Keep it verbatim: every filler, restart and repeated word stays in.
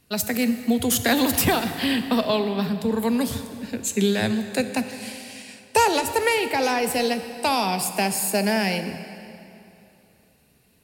Tällaistakin mutustellut ja ollut vähän turvonnut silleen, mutta että tällaista meikäläiselle taas tässä näin.